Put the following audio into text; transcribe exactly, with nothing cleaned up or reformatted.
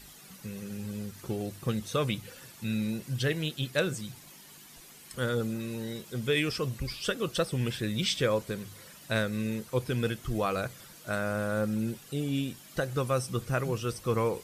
ku końcowi. Jamie i Elsie, wy już od dłuższego czasu myśleliście o tym, o tym rytuale i tak do was dotarło, że skoro